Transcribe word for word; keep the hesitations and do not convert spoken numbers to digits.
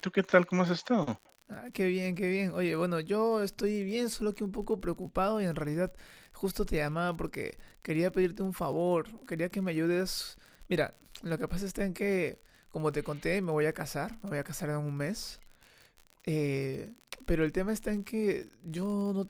¿Tú qué tal? ¿Cómo has estado? Ah, qué bien, qué bien. Oye, bueno, yo estoy bien, solo que un poco preocupado y en realidad justo te llamaba porque quería pedirte un favor, quería que me ayudes. Mira, lo que pasa está en que, como te conté, me voy a casar, me voy a casar en un mes. Eh, pero el tema está en que yo no